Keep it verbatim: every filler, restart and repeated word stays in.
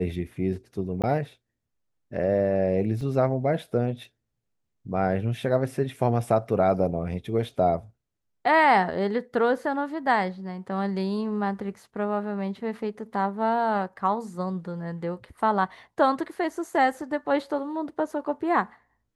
de física e tudo mais, é, eles usavam bastante, mas não chegava a ser de forma saturada, não. A gente gostava. É, ele trouxe a novidade, né? Então ali em Matrix provavelmente o efeito tava causando, né? Deu o que falar. Tanto que fez sucesso e depois todo mundo passou a copiar.